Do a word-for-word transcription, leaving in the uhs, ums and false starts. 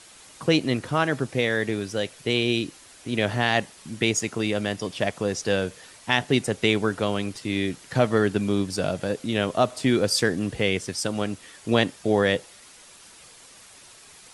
Clayton and Connor prepared, it was like they, you know, had basically a mental checklist of athletes that they were going to cover the moves of, uh, you know, up to a certain pace. If someone went for it,